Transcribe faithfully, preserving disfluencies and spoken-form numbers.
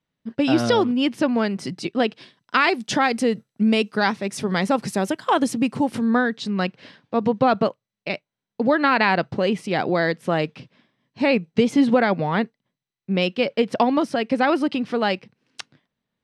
But you um, still need someone to do, like, I've tried to make graphics for myself because I was like, oh, this would be cool for merch and like blah, blah, blah. But it, we're not at a place yet where it's like, hey, this is what I want. Make it. It's almost like, because I was looking for like